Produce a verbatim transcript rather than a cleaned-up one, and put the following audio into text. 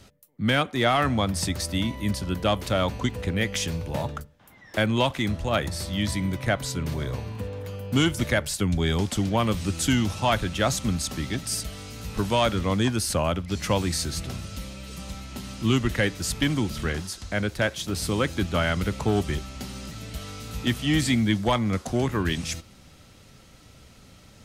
Mount the R M one sixty into the dovetail quick connection block and lock in place using the capstan wheel. Move the capstan wheel to one of the two height adjustment spigots provided on either side of the trolley system. Lubricate the spindle threads and attach the selected diameter core bit. If using the one and a quarter inch